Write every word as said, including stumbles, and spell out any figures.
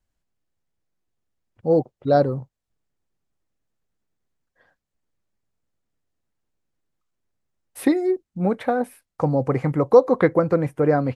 Oh, claro. Sí, muchas, como por ejemplo Coco, que cuenta una historia